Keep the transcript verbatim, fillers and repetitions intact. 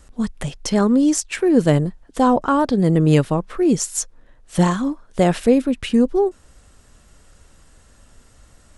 What they tell me is true, then. Thou art an enemy of our priests. Thou, their favorite pupil?